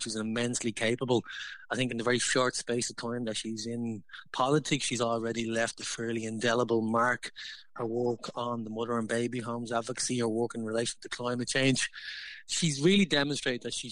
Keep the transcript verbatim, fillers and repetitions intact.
She's immensely capable. I think in the very short space of time that she's in politics, she's already left a fairly indelible mark. Her work on the mother and baby homes advocacy, her work in relation to climate change. She's really demonstrated that she's